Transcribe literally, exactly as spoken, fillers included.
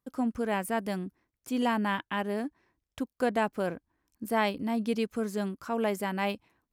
रोखोमफोरा जादों थिलाना आरो थुक्केदाफोर, जाय नायगिरिफोरजों खावलायजानाय